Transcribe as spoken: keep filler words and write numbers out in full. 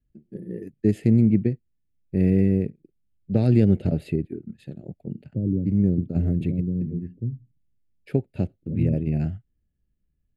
Ee, de senin gibi ee, Dalyan'ı tavsiye ediyorum mesela o konuda. Dalyan. Bilmiyorum daha Kesinlikle önce Dalyan'a da gittin mi? gittim. Çok tatlı bir yer ya.